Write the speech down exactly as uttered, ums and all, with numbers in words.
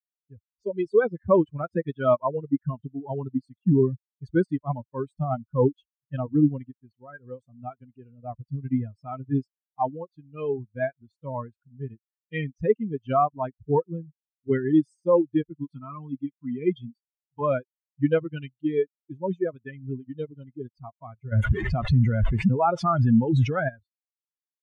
Yeah. So, I mean, so as a coach, when I take a job, I want to be comfortable. I want to be secure, especially if I'm a first-time coach and I really want to get this right, or else I'm not going to get another opportunity outside of this. I want to know that the star is committed. And taking a job like Portland, where it is so difficult to not only get free agents, but you're never going to get, as long as you have a Dame Lillard, you're never going to get a top five draft pick, top ten draft pick. And a lot of times in most drafts,